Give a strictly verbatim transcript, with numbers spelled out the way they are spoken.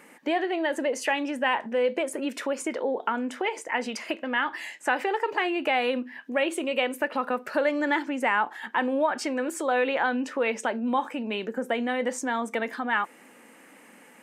The other thing that's a bit strange is that the bits that you've twisted all untwist as you take them out. So I feel like I'm playing a game, racing against the clock of pulling the nappies out and watching them slowly untwist, like mocking me because they know the smell's gonna come out.